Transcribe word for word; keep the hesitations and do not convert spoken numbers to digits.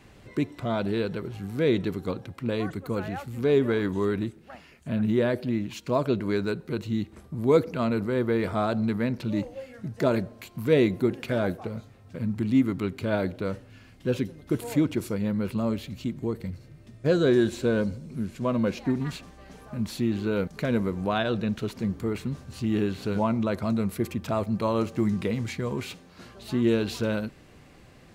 big part here that was very difficult to play because it's very, very wordy. And he actually struggled with it, but he worked on it very, very hard and eventually got a very good character and believable character. There's a good future for him as long as he keeps working. Heather is, uh, is one of my students, and she's uh, kind of a wild, interesting person. She has uh, won like one hundred fifty thousand dollars doing game shows. She has uh,